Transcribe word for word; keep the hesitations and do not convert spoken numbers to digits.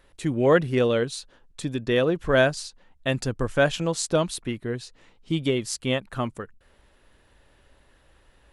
to ward healers, to the daily press, and to professional stump speakers, he gave scant comfort.